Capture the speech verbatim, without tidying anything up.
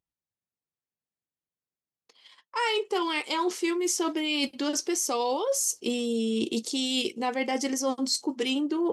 Ah, então, é, é um filme sobre duas pessoas e, e que, na verdade, eles vão descobrindo